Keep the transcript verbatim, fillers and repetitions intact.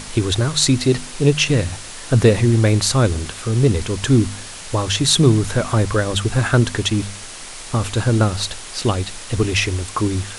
He was now seated in a chair, and there he remained silent for a minute or two, while she smoothed her eyebrows with her handkerchief, after her last slight ebullition of grief.